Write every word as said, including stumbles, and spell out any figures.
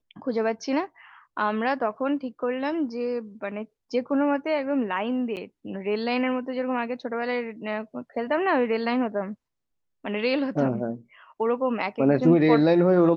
খুঁজে পাচ্ছি না। আমরা তখন ঠিক করলাম যে মানে যে কোনো মতে একদম লাইন দিয়ে, রেল লাইনের মতো, যেরকম আগে ছোটবেলায় আহ, খেলতাম না, ওই রেল লাইন হতাম, মানে রেল হ্যাঁ, হতাম, হ্যাঁ। ওরকম এক মানে একজন তুমি রেড ফোর- লাইন হয়ে